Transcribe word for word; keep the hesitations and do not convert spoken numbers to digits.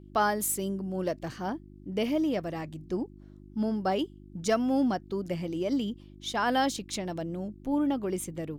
ಪಾಲ್ ಸಿಂಗ್ ಮೂಲತಃ ದೆಹಲಿಯವರಾಗಿದ್ದು, ಮುಂಬೈ, ಜಮ್ಮು ಮತ್ತು ದೆಹಲಿಯಲ್ಲಿ ಶಾಲಾ ಶಿಕ್ಷಣವನ್ನು ಪೂರ್ಣಗೊಳಿಸಿದರು.